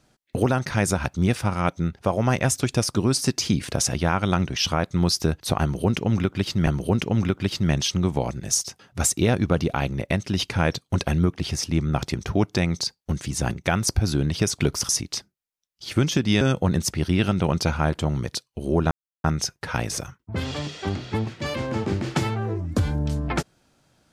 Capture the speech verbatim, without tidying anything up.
Roland Kaiser hat mir verraten, warum er erst durch das größte Tief, das er jahrelang durchschreiten musste, zu einem rundum glücklichen, mehr rundum glücklichen Menschen geworden ist. Was er über die eigene Endlichkeit und ein mögliches Leben nach dem Tod denkt und wie sein ganz persönliches Glück sieht. Ich wünsche dir eine inspirierende Unterhaltung mit Roland Kaiser.